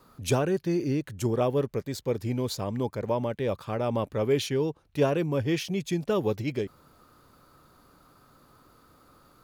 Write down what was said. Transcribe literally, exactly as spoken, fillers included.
જ્યારે તે એક જોરાવર પ્રતિસ્પર્ધીનો સામનો કરવા માટે અખાડામાં પ્રવેશ્યો ત્યારે મહેશની ચિંતા વધી ગઈ.